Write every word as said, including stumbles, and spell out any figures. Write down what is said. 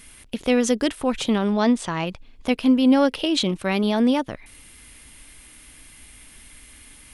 If there is a good fortune on one side, there can be no occasion for any on the other.